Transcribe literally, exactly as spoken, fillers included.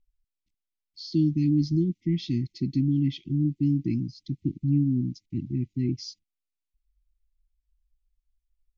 So there was no pressure to demolish old buildings to put new ones at their place.